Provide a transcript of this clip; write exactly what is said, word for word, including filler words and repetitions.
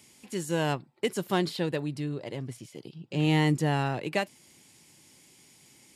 It is a, it's a fun show that we do at Embassy City. And uh, it got